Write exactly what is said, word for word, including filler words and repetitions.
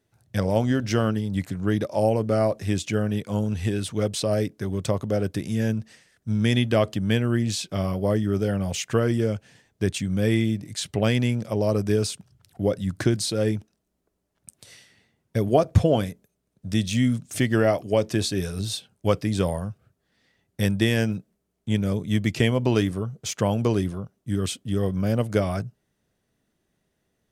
And along your journey, and you can read all about his journey on his website that we'll talk about at the end. Many documentaries uh, while you were there in Australia that you made explaining a lot of this, what you could say. At what point did you figure out what this is, what these are, and then, you know, you became a believer, a strong believer. You're you're a man of God.